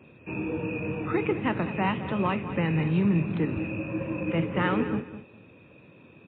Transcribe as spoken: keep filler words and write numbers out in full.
Crickets have a faster lifespan than humans do. Their sounds